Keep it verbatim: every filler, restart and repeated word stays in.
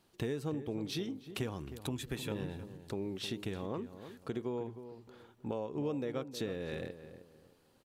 대선 동시 개헌, 동시 패션, 네, 동시 개헌, 그리고 뭐 의원 내각제